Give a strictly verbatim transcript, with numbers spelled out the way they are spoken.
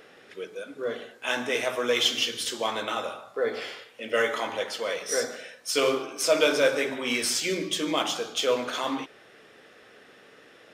with them, right. and they have relationships to one another right. in very complex ways. Right. So sometimes I think we assume too much that children come